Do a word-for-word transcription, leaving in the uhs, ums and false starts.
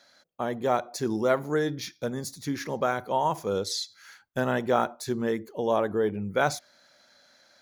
I got to leverage an institutional back office, and I got to make a lot of great investments.